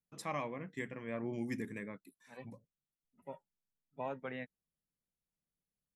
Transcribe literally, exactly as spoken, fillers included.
अच्छा रहा होगा ना थिएटर में यार वो मूवी देखने का कि- अरे ब- बहुत बढ़िया।